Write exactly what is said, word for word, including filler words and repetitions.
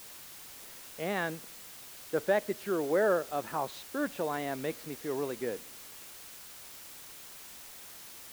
And the fact that you're aware of how spiritual I am makes me feel really good.